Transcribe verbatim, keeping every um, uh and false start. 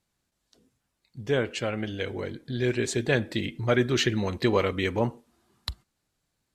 Deher ċar mill-ewwel li r-residenti ma ridux il-monti wara bjiebhom.